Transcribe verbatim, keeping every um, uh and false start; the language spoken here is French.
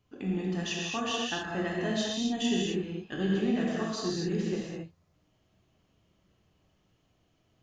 Une tâche proche après la tâche inachevée réduit la force de l'effet.